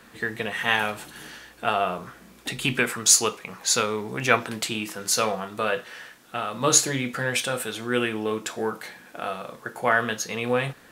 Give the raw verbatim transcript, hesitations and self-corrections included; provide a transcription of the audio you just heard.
you're going to have um, to keep it from slipping, so jumping teeth and so on. But uh, most three D printer stuff is really low torque uh, requirements anyway.